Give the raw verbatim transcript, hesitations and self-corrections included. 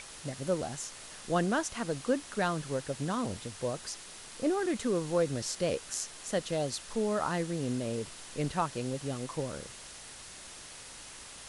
Nevertheless, one must have a good groundwork of knowledge of books in order to avoid mistakes, such as poor Irene made in talking with young Corey.